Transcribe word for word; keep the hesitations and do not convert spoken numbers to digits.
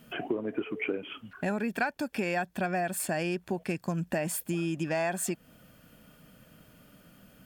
sicuramente successo. È un ritratto che attraversa epoche e contesti diversi.